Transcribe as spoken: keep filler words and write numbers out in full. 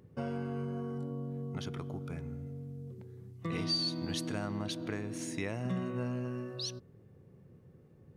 No se preocupen, es nuestra más preciada